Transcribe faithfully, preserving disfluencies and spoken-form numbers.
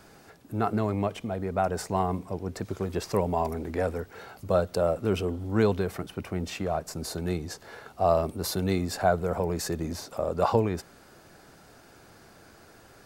not knowing much maybe about Islam, I would typically just throw them all in together. But uh, there's a real difference between Shiites and Sunnis. Uh, the Sunnis have their holy cities, uh, the holiest